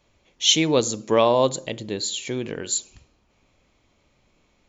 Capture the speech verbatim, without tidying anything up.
She was broad at the shoulders.